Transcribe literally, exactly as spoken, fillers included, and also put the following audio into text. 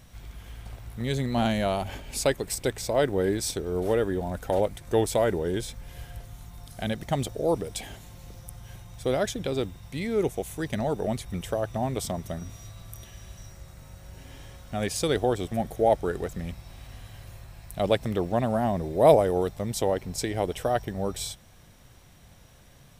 I'm using my uh, cyclic stick sideways, or whatever you want to call it, to go sideways, and it becomes orbit. So it actually does a beautiful freaking orbit once you've been tracked onto something. Now these silly horses won't cooperate with me. I'd like them to run around while I orbit them so I can see how the tracking works